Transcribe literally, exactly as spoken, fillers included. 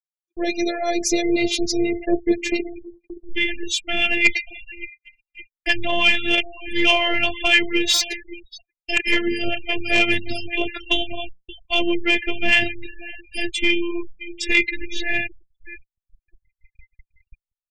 Regular examinations in the appropriate treatment and asthmatic and knowing that we are in a high risk area of having glaucoma, I would recommend that you take an exam.